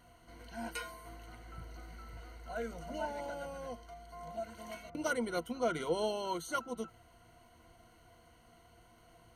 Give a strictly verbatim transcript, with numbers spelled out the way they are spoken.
아유, 한 마리밖에 안 잡히네. 두 마리 도망가. 퉁가리입니다, 퉁가리. 오, 시작부터